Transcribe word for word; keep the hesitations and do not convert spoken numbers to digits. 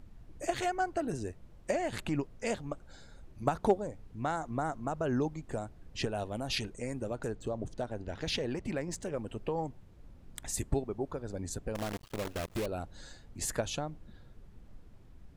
איך האמנת לזה? איך? כאילו, איך? מה, מה קורה? מה, מה, מה בלוגיקה של ההבנה של אין דבר כזה צורה מובטחת? ואחרי שהעליתי לאינסטגרם את אותו סיפור בבוקרשט, ואני אספר מה אני חושב על דעתי על העסקה שם,